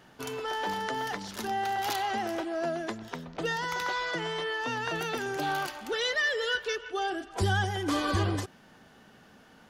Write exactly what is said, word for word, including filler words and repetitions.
Much better, better. When I look at what I've done.